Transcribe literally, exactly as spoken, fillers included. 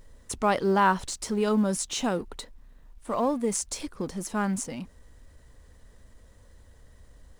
Sprite laughed till he almost choked, for all this tickled his fancy.